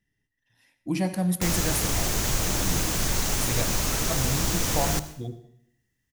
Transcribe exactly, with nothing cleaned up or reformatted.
O jaca é uma experiência gastronômica, amigo. Você gasta muito, come pouco.